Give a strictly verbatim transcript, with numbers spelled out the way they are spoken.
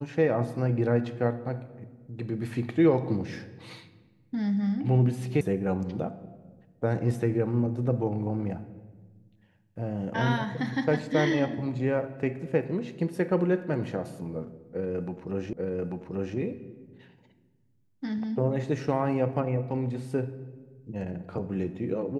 şey aslında giray çıkartmak gibi bir fikri yokmuş. Hı hı. Bunu bir sike Instagram'ında. Ben Instagram'ın adı da Bongomya. Ee, ondan Aa. sonra birkaç tane yapımcıya teklif etmiş. Kimse kabul etmemiş aslında e, bu proje e, bu projeyi. Hı hı. Sonra işte şu an yapan yapımcısı e, kabul ediyor.